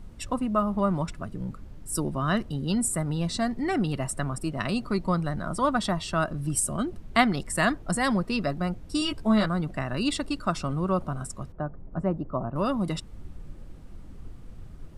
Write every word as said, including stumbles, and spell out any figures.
és oviba, ahol most vagyunk. Szóval én személyesen nem éreztem azt idáig, hogy gond lenne az olvasással, viszont emlékszem az elmúlt években két olyan anyukára is, akik hasonlóról panaszkodtak. Az egyik arról, hogy a